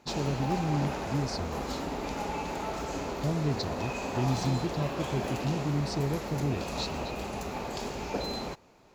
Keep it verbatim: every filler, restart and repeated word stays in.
Çalabilir miyim diye soruyor. Tom ve Jerry, Deniz'in bu tatlı teklifini gülümseyerek kabul etmişler.